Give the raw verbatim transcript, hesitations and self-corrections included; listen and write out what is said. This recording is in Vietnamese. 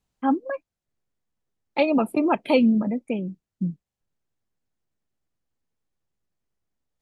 Thấm ấy. Ê, nhưng mà phim hoạt hình mà nó kỳ. Ừ.